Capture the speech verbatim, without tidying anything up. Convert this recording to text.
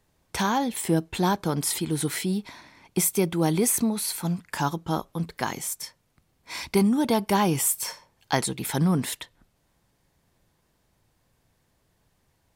Tal für Platons Philosophie ist der Dualismus von Körper und Geist. Denn nur der Geist, also die Vernunft,